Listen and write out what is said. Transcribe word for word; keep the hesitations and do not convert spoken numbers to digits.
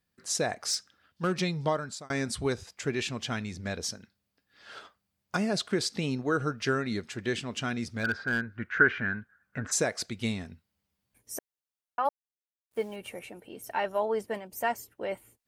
Sex, merging modern science with traditional Chinese medicine. I asked Christine where her journey of traditional Chinese medicine, nutrition, and sex began. So, the nutrition piece. I've always been obsessed with